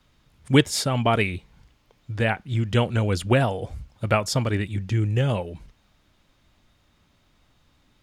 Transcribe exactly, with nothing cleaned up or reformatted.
with somebody that you don't know as well about somebody that you do know,